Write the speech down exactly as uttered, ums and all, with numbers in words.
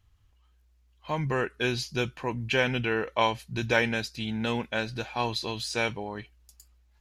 Humbert is the progenitor of the dynasty known as the House of Savoy.